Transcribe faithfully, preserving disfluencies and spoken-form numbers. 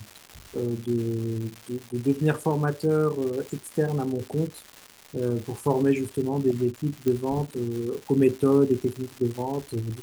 euh, de, de, de devenir formateur euh, externe à mon compte euh, pour former justement des équipes de vente euh, aux méthodes et techniques de vente, euh,